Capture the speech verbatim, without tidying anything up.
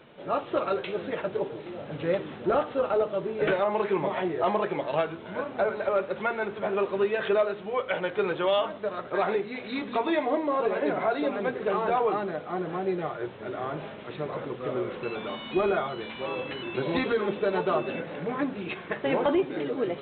لا تصير على نصيحة أخرى، زين؟ لا تصير على قضية. أنا أمرك المقر، أمرك المقر هذا. أتمنى أن تبحث بالقضية خلال أسبوع، إحنا كلنا جواب راح نجيب قضية مهمة هذه الحين حاليا تمثل تداول. أنا أنا ماني نائب الآن عشان أطلب كل المستندات، ولا هذا. نجيب المستندات، مو عندي. طيب قضيتك الأولى